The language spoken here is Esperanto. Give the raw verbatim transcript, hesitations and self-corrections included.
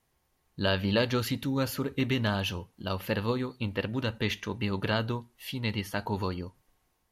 La vilaĝo situas sur ebenaĵo, laŭ fervojo inter Budapeŝto-Beogrado, fine de sakovojo.